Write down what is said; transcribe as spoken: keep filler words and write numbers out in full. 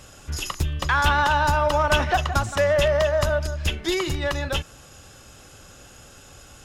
I wanna help myself being in the